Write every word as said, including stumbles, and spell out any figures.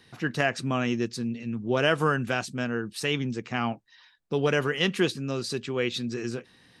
after-tax money that's in, in whatever investment or savings account, but whatever interest in those situations is